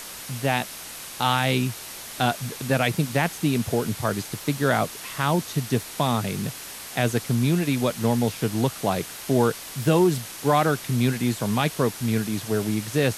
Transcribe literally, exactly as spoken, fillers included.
that I uh, that I think that's the important part, is to figure out how to define as a community what normal should look like for those broader communities or micro communities where we exist,